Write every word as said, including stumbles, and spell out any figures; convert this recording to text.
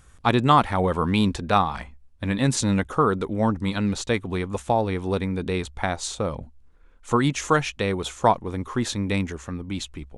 I did not, however, mean to die, and an incident occurred that warned me unmistakably of the folly of letting the days pass so, for each fresh day was fraught with increasing danger from the Beast People.